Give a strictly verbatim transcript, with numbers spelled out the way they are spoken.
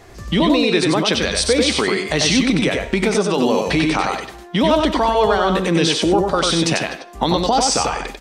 You'll need as much of that space free as you can get because of the low peak height. You'll have to crawl around in this four-person tent. On the plus side,